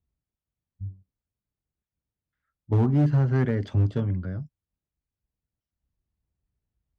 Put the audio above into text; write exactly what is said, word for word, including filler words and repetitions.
음. 먹이 사슬의 정점인가요?